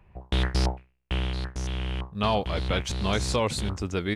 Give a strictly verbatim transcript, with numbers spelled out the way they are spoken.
Now I patched noise source into the video.